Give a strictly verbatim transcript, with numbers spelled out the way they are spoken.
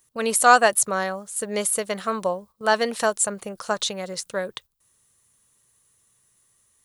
When he saw that smile, submissive and humble, Levin felt something clutching at his throat.